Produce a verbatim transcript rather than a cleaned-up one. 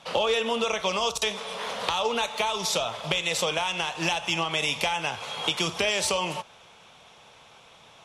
Hoy el mundo reconoce a una causa venezolana, latinoamericana, y que ustedes son